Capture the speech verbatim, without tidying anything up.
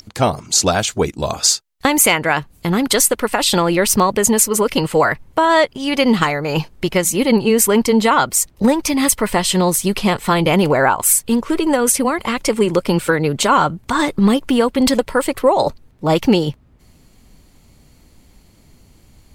com slash weight loss. I'm Sandra, and I'm just the professional your small business was looking for. But you didn't hire me because you didn't use LinkedIn Jobs. LinkedIn has professionals you can't find anywhere else, including those who aren't actively looking for a new job, but might be open to the perfect role, like me.